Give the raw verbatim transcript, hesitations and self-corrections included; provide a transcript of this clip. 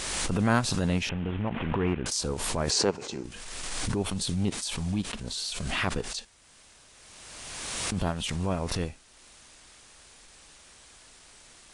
but the mass of the nation does not degrade itself by servitude. It often submits from weakness, from habit, sometimes from loyalty.